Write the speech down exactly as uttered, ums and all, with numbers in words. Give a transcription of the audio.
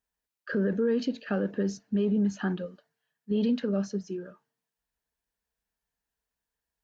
Calibrated calipers may be mishandled, leading to loss of zero.